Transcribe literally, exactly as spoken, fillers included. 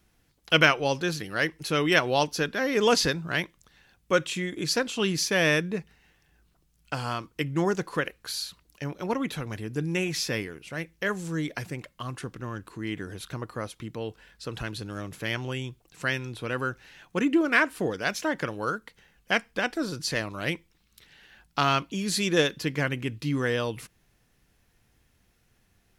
about Walt Disney, right? So yeah, Walt said, hey, listen, right? But you essentially said, um, ignore the critics. And, and what are we talking about here? The naysayers, right? Every, I think, entrepreneur and creator has come across people, sometimes in their own family, friends, whatever. What are you doing that for? That's not going to work. That that doesn't sound right. Um, easy to, to kind of get derailed.